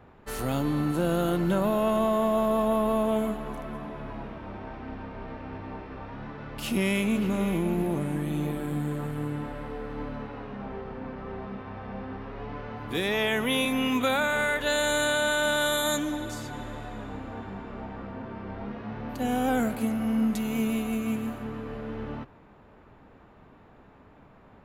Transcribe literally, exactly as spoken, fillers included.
From the north came a warrior, bearing burdens dark and deep.